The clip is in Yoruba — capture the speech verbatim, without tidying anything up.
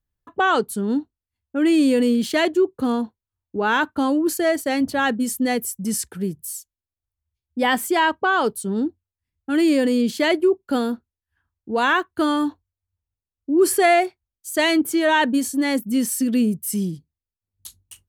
Apá ọ̀tún, rin ìrìn ìṣẹ́jú kan wá kan Wuse Central Business District. Yà sí apá ọ̀tún, rin ìrìn ìṣẹ́jú kan wá kan Wuse Central Business District.